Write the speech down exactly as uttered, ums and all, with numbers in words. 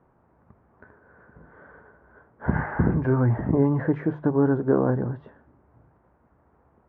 Джой, я не хочу с тобой разговаривать.